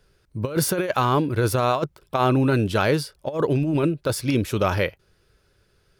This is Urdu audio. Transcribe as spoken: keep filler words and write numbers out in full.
برسرعام رضاعت قانوناً جائز اور عموماً تسلیم شدہ ہے۔